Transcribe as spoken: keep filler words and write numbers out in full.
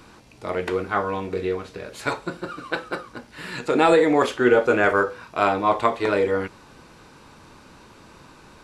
Thought I'd do an hour-long video instead. So, so now that you're more screwed up than ever, um, I'll talk to you later.